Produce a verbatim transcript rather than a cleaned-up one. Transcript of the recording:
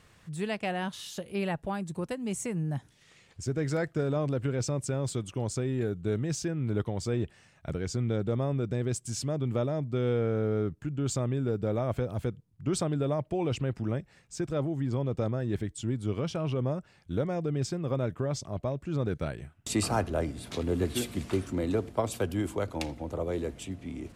Du Lac-à-Larche et La Pointe du côté de Messine. C'est exact. Lors de la plus récente séance du Conseil de Messine, le Conseil a adressé une demande d'investissement d'une valeur de plus de deux cent mille dollars. En fait, en fait deux cent mille dollars pour le chemin Poulain. Ces travaux viseront notamment à y effectuer du rechargement. Le maire de Messine, Ronald Cross, en parle plus en détail. C'est ça de l'aise. On a de la difficulté que je mets là. Je pense que ça fait deux fois qu'on, qu'on travaille là-dessus. Puis